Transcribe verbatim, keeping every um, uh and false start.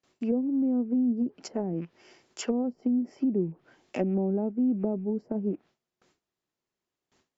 Yong Melvin Yik Chye, Choor Singh Sidhu and Moulavi Babu Sahib.